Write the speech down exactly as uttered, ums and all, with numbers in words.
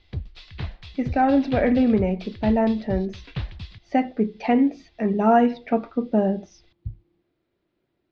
His gardens were illuminated by lanterns set with tents and live tropical birds.